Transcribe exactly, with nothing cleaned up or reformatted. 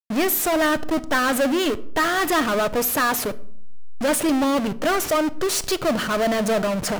यस सलादको ताजगी ताजा हावाको सास हो जसले म भित्र सन्तुष्टिको भावना जगाउँछ।